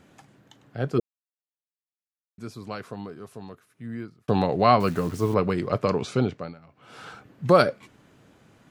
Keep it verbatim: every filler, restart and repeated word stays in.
I had to. This was like from from a few years, from a while ago, because I was like, wait, I thought it was finished by now. But